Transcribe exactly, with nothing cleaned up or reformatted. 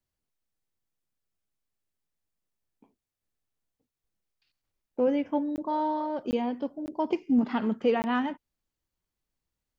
Tôi thì không có, ý là tôi không có thích một hẳn một thể loại nào hết.